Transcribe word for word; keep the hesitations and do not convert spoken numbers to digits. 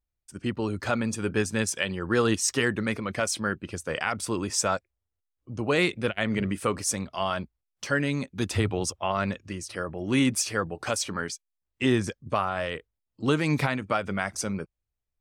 the people who come into the business and you're really scared to make them a customer because they absolutely suck. The way that I'm going to be focusing on turning the tables on these terrible leads, terrible customers, is by living kind of by the maxim that